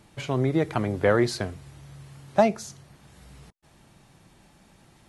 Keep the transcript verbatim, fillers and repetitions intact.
Social media coming very soon. Thanks.